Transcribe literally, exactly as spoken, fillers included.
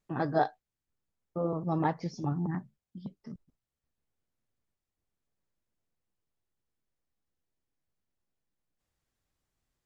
agak uh, memacu semangat gitu.